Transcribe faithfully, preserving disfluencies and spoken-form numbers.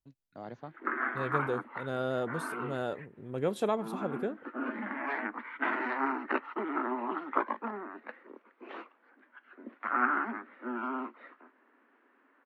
لو عارفها. هي جامده قوي. انا بص ما ما جربتش العبها بصراحه قبل كده.